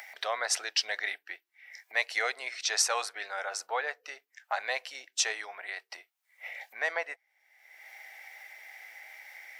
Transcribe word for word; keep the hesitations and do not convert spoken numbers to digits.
simptome slične gripi. Neki od njih će se ozbiljno razboljeti, a neki će i umrijeti. Ne medit...